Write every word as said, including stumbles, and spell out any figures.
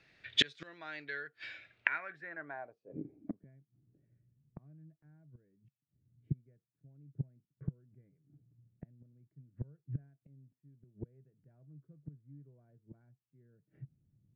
Just a reminder, Alexander Mattison, okay? On an average, he gets twenty points per game. And when we convert that into the way that Dalvin Cook was utilized last year